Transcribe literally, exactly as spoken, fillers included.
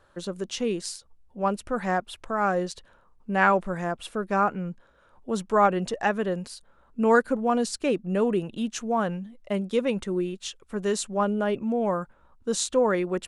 of the chase, once perhaps prized, now perhaps forgotten, was brought into evidence, nor could one escape noting each one and giving to each, for this one night more, the story which